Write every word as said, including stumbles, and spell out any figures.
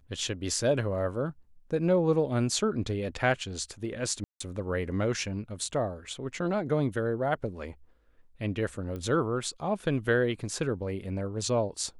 It should be said, however, that no little uncertainty attaches to the estimates of the rate of motion of stars, which are not going very rapidly, and different observers often vary considerably in their results.